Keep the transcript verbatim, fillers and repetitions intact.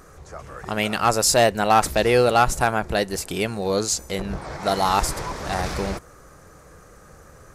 I mean, as I said in the last video, the last time I played this game was in the last uh, Going